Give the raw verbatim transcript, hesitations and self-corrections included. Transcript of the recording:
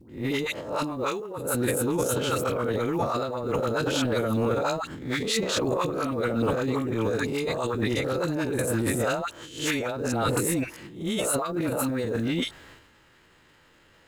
ಶಸ್ತ್ರಗಳು ಹಲವಾರು ಪ್ರದರ್ಶನಗಳ ಮೂಲಕ ವಿಶೇಷ ಉಪಕ್ರಮಗಳನ್ನು ಕೈಗೊಂಡಿರುವುದಕ್ಕೆ ಅವರಿಗೆ ಕೃತಜ್ಞತೆ ಸಲ್ಲಿಸಿದ ಶ್ರೀ ರಾಜನಾಥ್ ಸಿಂಗ್, ಈ ಸಾವಿನ ಸಮಯದಲ್ಲಿ